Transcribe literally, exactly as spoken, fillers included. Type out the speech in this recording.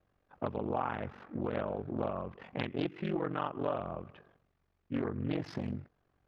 of a life well loved. And if you are not loved, you are missing